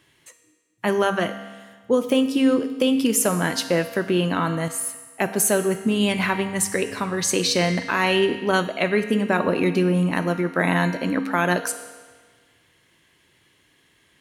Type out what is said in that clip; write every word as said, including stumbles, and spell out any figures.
I love it. Well, thank you. Thank you so much, Viv, for being on this episode with me and having this great conversation. I love everything about what you're doing. I love your brand and your products.